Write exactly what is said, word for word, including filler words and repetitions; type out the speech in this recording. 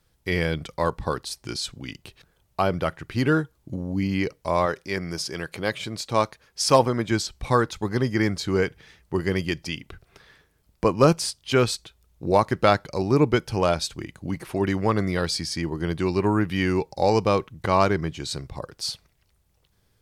and our parts this week. I'm Doctor Peter. We are in this interconnections talk, solve images, parts. We're going to get into it. We're going to get deep. But let's just walk it back a little bit to last week, week forty-one in the R C C. We're going to do a little review all about God images and parts.